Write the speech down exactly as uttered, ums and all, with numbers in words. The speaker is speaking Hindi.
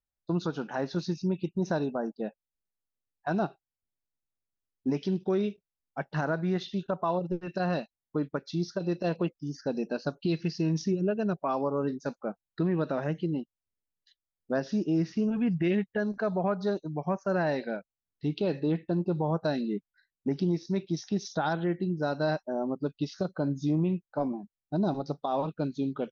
तुम सोचो ढाई सौ सीसी में कितनी सारी बाइक है है ना। लेकिन कोई अट्ठारह bhp का पावर देता है, कोई पच्चीस का देता है, कोई तीस का देता है, सबकी एफिशिएंसी अलग है ना, पावर और इन सब का। तुम ही बताओ है कि नहीं। वैसे एसी में भी डेढ़ टन का बहुत ज, बहुत सारा आएगा। ठीक है, डेढ़ टन के बहुत आएंगे। लेकिन इसमें किसकी स्टार रेटिंग ज्यादा है, अ, मतलब किसका कंज्यूमिंग कम है है ना, मतलब पावर कंज्यूम